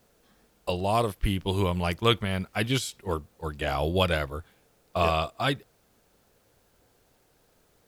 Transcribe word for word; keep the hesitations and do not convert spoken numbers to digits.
a lot of people who I'm like, look, man, I just, or, or gal, whatever. Uh, yeah. I,